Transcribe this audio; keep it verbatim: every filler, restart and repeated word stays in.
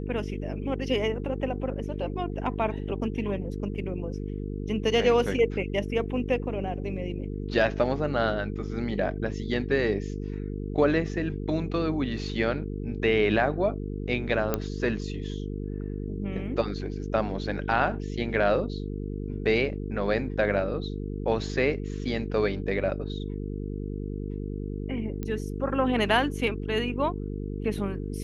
pero sí, mejor dicho, ya hay otra tela, por, es otra por- aparte, pero continuemos, continuemos. Yo entonces ya llevo Perfecto. siete, ya estoy a punto de coronar, dime, dime. Ya estamos a nada. Entonces, mira, la siguiente es, ¿cuál es el punto de ebullición del agua en grados Celsius? Ujú. Entonces, estamos en A, cien grados, B, noventa grados o C, ciento veinte grados. Eh, yo s- por lo general siempre digo que son